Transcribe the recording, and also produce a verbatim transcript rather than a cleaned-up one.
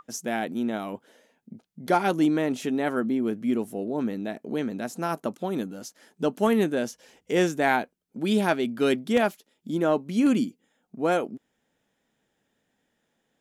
that, you know, godly men should never be with beautiful women. That women. That's not the point of this. The point of this is that we have a good gift, you know, beauty. What